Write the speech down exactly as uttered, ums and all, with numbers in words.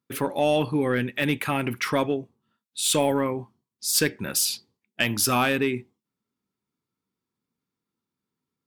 for all who are in any kind of trouble, sorrow, sickness, anxiety,